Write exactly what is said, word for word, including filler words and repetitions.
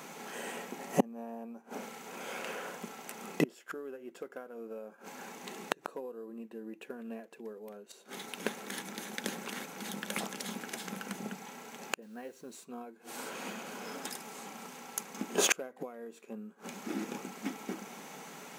And then the screw that you took out of the decoder, we need to return that to where it was. Okay, nice and snug. The strap wires can